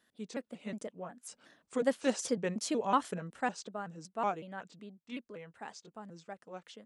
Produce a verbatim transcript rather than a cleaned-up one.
He took the hint at once, for the fist had been too often impressed upon his body not to be deeply impressed upon his recollection.